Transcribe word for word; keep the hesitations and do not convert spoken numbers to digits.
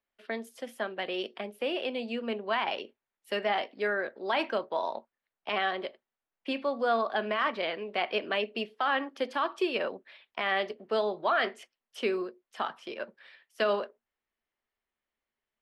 difference to somebody and say it in a human way so that you're likable, and people will imagine that it might be fun to talk to you and will want to talk to you. So